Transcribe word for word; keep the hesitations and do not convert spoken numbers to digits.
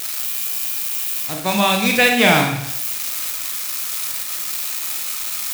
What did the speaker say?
At pamamagitan niya